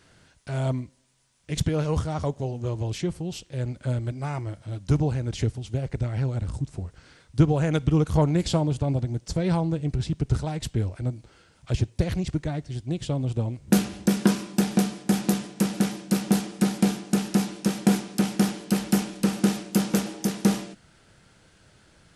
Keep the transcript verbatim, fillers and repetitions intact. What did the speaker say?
Um, ik speel heel graag ook wel, wel, wel shuffles. En uh, met name uh, double-handed shuffles werken daar heel erg goed voor. Double-handed bedoel ik gewoon niks anders dan dat ik met twee handen in principe tegelijk speel. En dan, als je het technisch bekijkt, is het niks anders dan...